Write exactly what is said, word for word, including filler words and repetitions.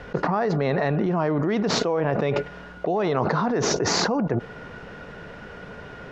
surprised me. And, and you know, I would read the story and I think, boy, you know, God is, is so demanding.